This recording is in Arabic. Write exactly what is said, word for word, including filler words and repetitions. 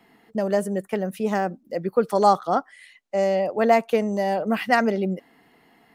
ولازم نتكلم فيها بكل طلاقة، ولكن راح نعمل اللي